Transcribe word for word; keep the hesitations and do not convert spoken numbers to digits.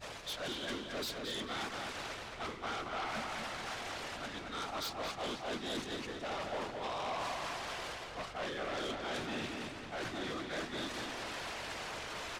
وسلم تسليما. أما بعد، فإن أصدق الحديث كتاب الله، وخير الهدي هدي نبيه